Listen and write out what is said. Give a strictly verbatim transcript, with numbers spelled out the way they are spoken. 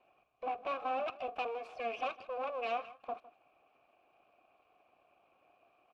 La parole est à Monsieur Jacques Mounir pour